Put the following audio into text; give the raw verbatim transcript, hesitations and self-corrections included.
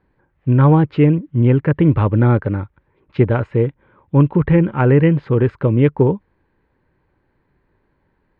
ᱱᱟᱣᱟ ᱪᱮᱱ ᱧᱮᱞ ᱠᱟᱛᱮᱧ ᱵᱷᱟᱵᱽᱱᱟ ᱟᱠᱟᱱᱟ, ᱪᱮᱫᱟᱜ ᱥᱮ ᱩᱱᱠᱩ ᱴᱷᱮᱱ ᱟᱞᱮᱨᱮᱱ ᱥᱚᱨᱮᱥ ᱠᱟᱹᱢᱤᱭᱟᱹ ᱠᱚ